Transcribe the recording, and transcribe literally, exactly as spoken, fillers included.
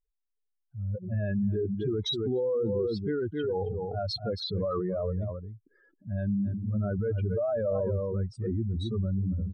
uh, and uh, to explore the spiritual aspects of our reality. And when I read your bio, I was like, yeah, you've been swimming